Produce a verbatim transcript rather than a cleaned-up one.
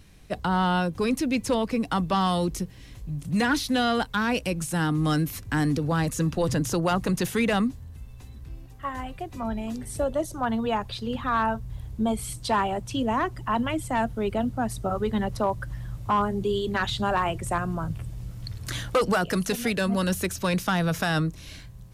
are going to be talking about National Eye Exam Month and why it's important. So welcome to Freedom. Hi, good morning. So this morning we actually have Miss Jaya Tilak and myself, Regan Prosper. We're going to talk on the National Eye Exam Month. Well, welcome to Freedom one oh six point five F M.